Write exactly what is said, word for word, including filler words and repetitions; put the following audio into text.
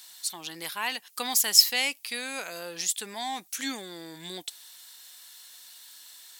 en général, comment ça se fait que, heu, justement, plus on monte